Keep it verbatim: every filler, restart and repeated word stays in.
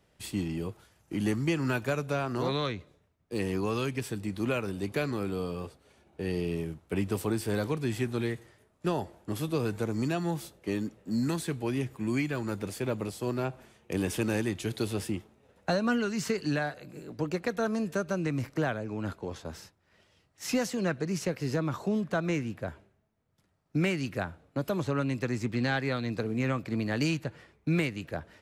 y le envían una carta, ¿no? Godoy. Eh, Godoy, que es el titular del decano de los eh, peritos forenses de la Corte, diciéndole, no, nosotros determinamos que no se podía excluir a una tercera persona en la escena del hecho. Esto es así. Además lo dice, la, porque acá también tratan de mezclar algunas cosas. Se hace una pericia que se llama junta médica. Médica. No estamos hablando de interdisciplinaria, donde intervinieron criminalistas. Médica.